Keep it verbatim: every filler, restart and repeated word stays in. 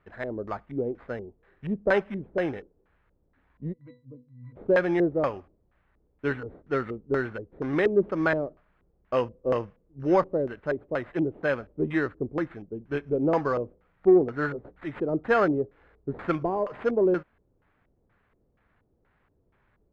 hammered like you ain't seen. You think you've seen it. You, but you're seven years old. There's a there's a there's a tremendous amount of of warfare that takes place in the seventh, the year of completion, the the, the number of fullness. There's a, he said, I'm telling you, there's symbol symbolism